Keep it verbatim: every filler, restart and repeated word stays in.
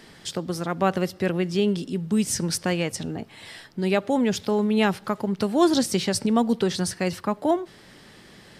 чтобы зарабатывать первые деньги и быть самостоятельной. Но я помню, что у меня в каком-то возрасте, сейчас не могу точно сказать в каком,